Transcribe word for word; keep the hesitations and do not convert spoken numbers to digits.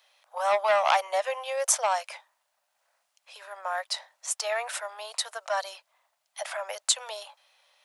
Well, well, I never knew its like, he remarked, staring from me to the body, and from it to me.